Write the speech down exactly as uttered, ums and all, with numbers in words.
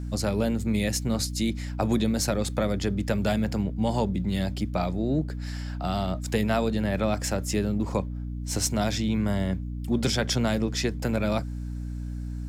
ozaj len v miestnosti a budeme sa rozprávať, že by tam, dajme tomu, mohol byť nejaký pavúk a v tej návodenej relaxácii jednoducho sa snažíme udržať čo najdlhšie ten relax.